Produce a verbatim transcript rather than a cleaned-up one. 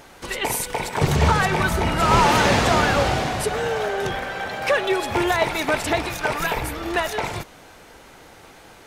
This I was right, Doyle. Can you blame me for taking the rat's medicine?